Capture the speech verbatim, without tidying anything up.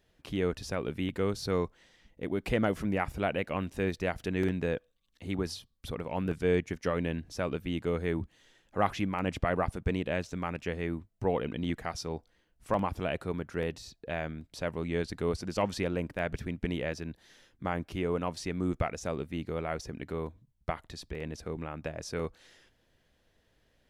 Keogh to Celta Vigo. So it came out from The Athletic on Thursday afternoon that he was sort of on the verge of joining Celta Vigo, who are actually managed by Rafa Benitez, the manager who brought him to Newcastle from Atletico Madrid um, several years ago. So there's obviously a link there between Benitez and Manny Keogh, and obviously a move back to Celta Vigo allows him to go back to Spain, his homeland there. So